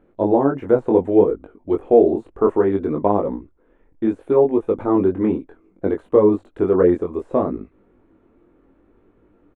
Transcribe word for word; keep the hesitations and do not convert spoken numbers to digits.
A large vessel of wood, with holes perforated in the bottom, is filled with the pounded meat and exposed to the rays of the sun.